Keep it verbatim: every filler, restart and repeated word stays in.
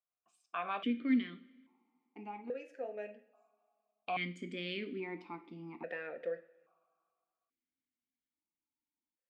I'm Audrey Cornell. And I'm Louise Coleman. And today we are talking about Dorothy.